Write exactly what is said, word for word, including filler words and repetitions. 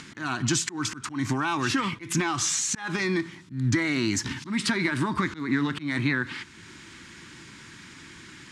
uh, just stores for twenty-four hours. Sure. It's now seven days. Let me tell you guys real quickly what you're looking at here.